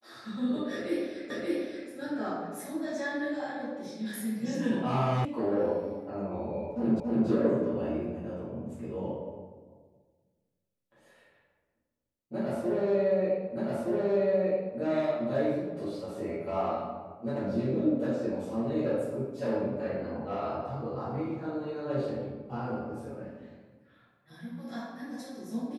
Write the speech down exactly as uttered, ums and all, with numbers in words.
え、どえ、なんか、そんなジャンルがあるって知りませんでした。結構、あの、多分、多分ジョーズとか有名だと思うんですけど、なんかそれ、なんかそれが大ヒットしたせいか、なんか自分たちでもその映画作っちゃおうみたいなのが、多分アメリカの映画会社にいっぱいあるんですよね。なるほど。あ、なんかちょっとゾンビ